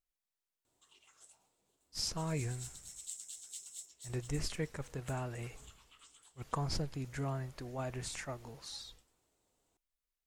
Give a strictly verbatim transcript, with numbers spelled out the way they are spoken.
Sayun and the district of the Valley were constantly drawn into wider struggles.